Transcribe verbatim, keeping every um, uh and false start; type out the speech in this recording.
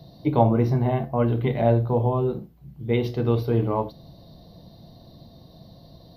ये कॉम्बिनेशन है, और जो कि अल्कोहल बेस्ड दोस्तों ये ड्रॉप्स